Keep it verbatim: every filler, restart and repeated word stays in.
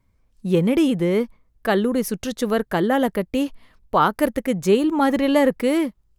என்னடி இது, கல்லூரி சுற்றுச்சுவர் கல்லால கட்டி, பாக்கறதுக்கு ஜெயில் மாதிரில்ல இருக்கு.